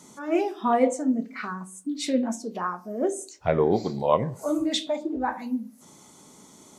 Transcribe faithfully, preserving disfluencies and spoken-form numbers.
Heute mit Carsten. Schön, dass du da bist. Hallo, guten Morgen. Und wir sprechen über ein